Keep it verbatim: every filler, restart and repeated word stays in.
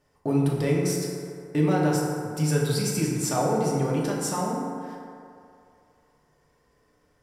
Und du denkst immer, dass dieser, du siehst diesen Zaun, diesen Johanniterzaun,